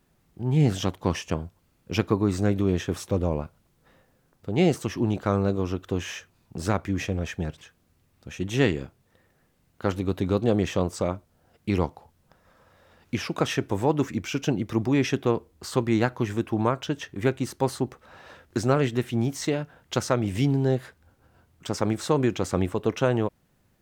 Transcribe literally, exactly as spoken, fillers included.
Nie jest rzadkością, że kogoś znajduje się w stodole. To nie jest coś unikalnego, że ktoś zapił się na śmierć. To się dzieje każdego tygodnia, miesiąca i roku. I szuka się powodów i przyczyn i próbuje się to sobie jakoś wytłumaczyć, w jaki sposób znaleźć definicję, czasami w innych, czasami w sobie, czasami w otoczeniu.